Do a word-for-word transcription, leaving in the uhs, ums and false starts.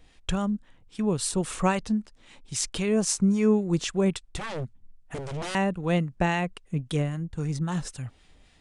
Tom, he was so frightened, he scarce knew which way to turn, and the lad went back again to his master.